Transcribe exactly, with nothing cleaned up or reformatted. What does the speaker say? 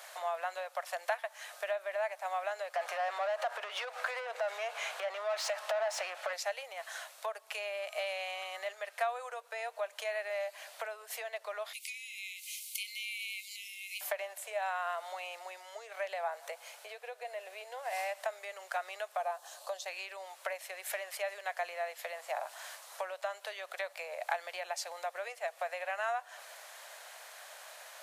Estamos hablando de porcentajes, pero es verdad que estamos hablando de cantidades modestas, pero yo creo también, y animo al sector a seguir por esa línea, porque eh, en el mercado europeo cualquier eh, producción ecológica diferencia muy muy muy relevante, y yo creo que en el vino es también un camino para conseguir un precio diferenciado y una calidad diferenciada. Por lo tanto, yo creo que Almería es la segunda provincia después de Granada.